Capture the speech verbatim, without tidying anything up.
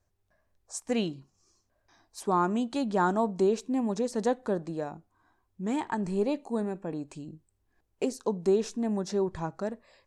स्त्री। स्वामी के ज्ञानोपदेश ने मुझे सजग कर दिया। मैं अंधेरे कुएं में पड़ी थी। इस उपदेश ने मुझे उठाकर